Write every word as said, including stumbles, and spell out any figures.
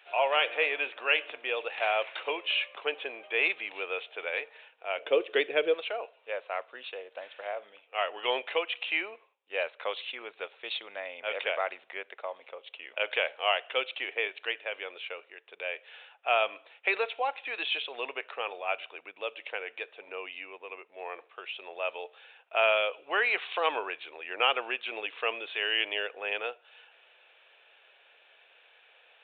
All right. Hey, it is great to be able to have Coach Quinton Davey with us today. Uh, Coach, great to have you on the show. Yes, I appreciate it. Thanks for having me. All right, we're going Coach Q. Yes, Coach Q is the official name. Okay. Everybody's good to call me Coach Q. Okay. All right, Coach Q. Hey, it's great to have you on the show here today. Um, hey, let's walk through this just a little bit chronologically. We'd love to kind of get to know you a little bit more on a personal level. Uh, where are you from originally? You're not originally from this area near Atlanta.